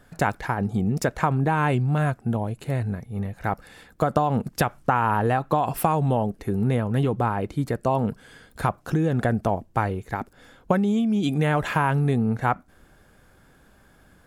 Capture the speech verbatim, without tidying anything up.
จากถ่านหินจะทำได้มากน้อยแค่ไหนนะครับก็ต้องจับตาแล้วก็เฝ้ามองถึงแนวนโยบายที่จะต้องขับเคลื่อนกันต่อไปครับวันนี้มีอีกแนวทางหนึ่งครับ